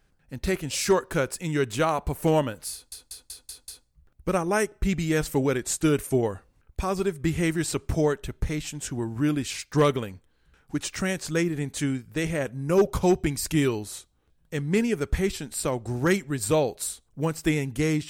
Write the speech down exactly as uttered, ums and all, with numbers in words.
and taking shortcuts in your job performance. But I like P B S for what it stood for. Positive behavior support to patients who were really struggling, which translated into they had no coping skills. And many of the patients saw great results once they engaged